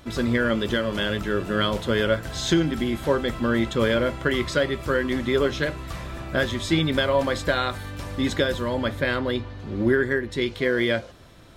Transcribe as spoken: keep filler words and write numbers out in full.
I'm here. I'm the general manager of Norel Toyota, soon to be Fort McMurray Toyota. Pretty excited for our new dealership. As you've seen, you met all my staff. These guys are all my family. We're here to take care of you.